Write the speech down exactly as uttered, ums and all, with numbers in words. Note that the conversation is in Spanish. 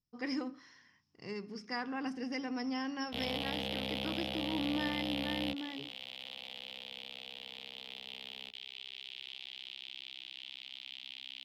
Creo, eh, buscarlo a las tres de la mañana, velas, creo que todo estuvo mal, mal, mal.